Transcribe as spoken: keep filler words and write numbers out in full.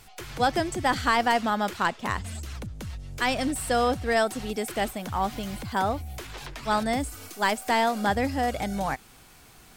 Welcome to the High Vibe Mama podcast. I am so thrilled to be discussing all things health, wellness, lifestyle, motherhood, and more.